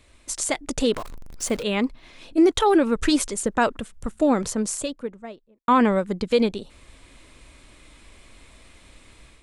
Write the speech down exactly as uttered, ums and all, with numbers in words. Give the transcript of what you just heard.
"Set the table," said Anne, in the tone of a priestess about to perform some sacred rite in honor of a divinity.